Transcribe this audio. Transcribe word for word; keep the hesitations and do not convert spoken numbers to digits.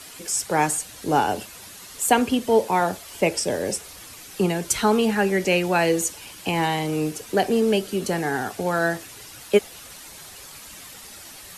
express love. Some people are fixers. You know, tell me how your day was and let me make you dinner, or